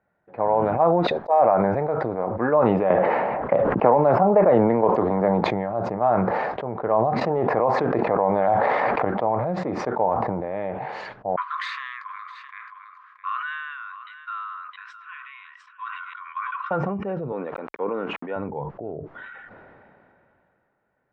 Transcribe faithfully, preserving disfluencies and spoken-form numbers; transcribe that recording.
결혼을 하고 싶다라는 생각도 들어요. 물론 이제 결혼할 상대가 있는 것도 굉장히 중요하지만 좀 그런 확신이 들었을 때 결혼을 결정을 할 수 있을 것 같은데 어, 한 상태에서 너는 약간 결혼을 준비하는 것 같고